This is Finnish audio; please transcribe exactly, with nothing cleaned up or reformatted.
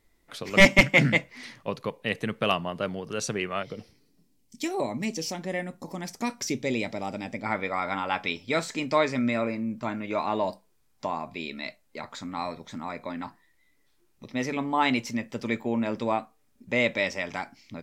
Ootko ehtinyt pelaamaan tai muuta tässä viime aikoina? Joo, mä itse asiassa on kerennyt kokonaista kaksi peliä pelata näiden kahden viikon aikana läpi. Joskin toisemmin olin tainnut jo aloittaa viime jakson nauhoituksen aikoina. Mutta mä silloin mainitsin, että tuli kuunneltua B B C:ltä